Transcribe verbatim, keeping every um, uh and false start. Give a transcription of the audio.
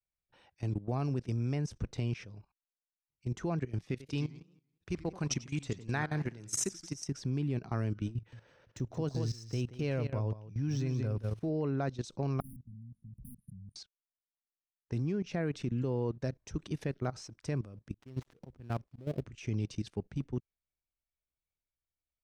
and one with immense potential. In two thousand fifteen, people contributed nine hundred sixty-six million R M B to causes they care about using the four largest online. The new charity law that took effect last September begins to open up more opportunities for people